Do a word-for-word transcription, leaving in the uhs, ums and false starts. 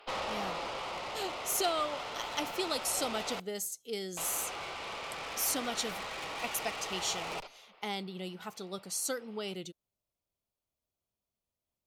Yeah. So I feel like so much of this is so much of expectation. And, you know, you have to look a certain way to do